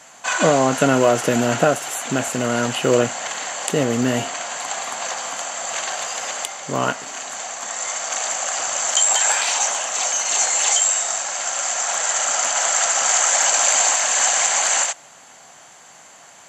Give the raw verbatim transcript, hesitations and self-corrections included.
Oh, I don't know what I was doing there. That was just messing around, surely. Deary me. Right.